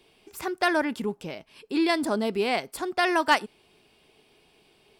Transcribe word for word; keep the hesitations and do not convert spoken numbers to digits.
삼 달러를 기록해 일 년 전에 비해 천 달러가